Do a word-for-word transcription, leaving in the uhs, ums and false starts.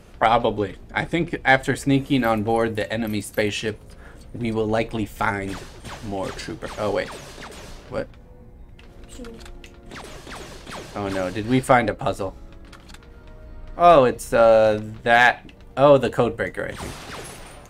Probably. I think after sneaking on board the enemy spaceship, we will likely find more trooper. Oh, wait. What? Oh, no. Did we find a puzzle? Oh, it's, uh, that. Oh, the code breaker, I think.